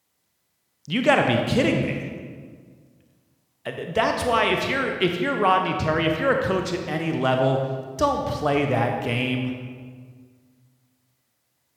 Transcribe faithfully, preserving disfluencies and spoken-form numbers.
You got to be kidding me. That's why if you're if you're Rodney Terry, if you're a coach at any level, don't play that game.